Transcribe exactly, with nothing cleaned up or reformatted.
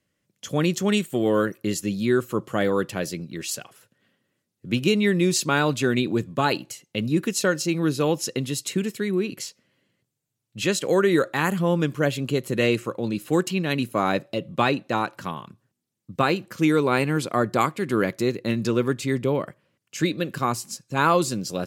twenty twenty-four is the year for prioritizing yourself. Begin your new smile journey with Byte, and you could start seeing results in just two to three weeks. Just order your at-home impression kit today for only fourteen ninety-five at byte dot com. Byte clear liners are doctor-directed and delivered to your door. Treatment costs thousands less